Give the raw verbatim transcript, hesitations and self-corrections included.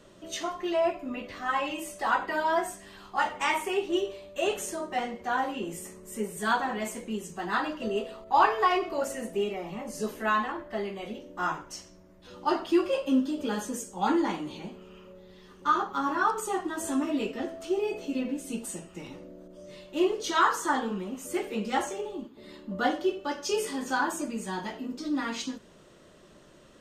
Chocolate, मिठाई, starters और ऐसे ही एक सौ पैंतालीस से ज्यादा रेसिपीज बनाने के लिए ऑनलाइन कोर्सेज दे रहे हैं ज़ुफराना कुलिनरी आर्ट। और क्योंकि इनकी क्लासेस ऑनलाइन है, आप आराम से अपना समय लेकर धीरे धीरे भी सीख सकते हैं। इन चार सालों में सिर्फ इंडिया से ही नहीं बल्कि पच्चीस हजार से भी ज्यादा इंटरनेशनल